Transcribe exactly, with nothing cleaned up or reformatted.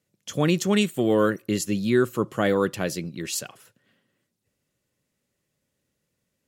twenty twenty-four is the year for prioritizing yourself.